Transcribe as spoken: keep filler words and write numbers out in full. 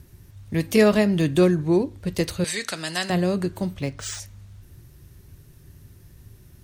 Le théorème de Dolbeault peut être vu comme un analogue complexe.